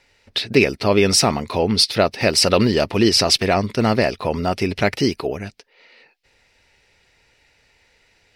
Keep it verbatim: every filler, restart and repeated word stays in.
deltar vid en sammankomst för att hälsa de nya polisaspiranterna välkomna till praktikåret.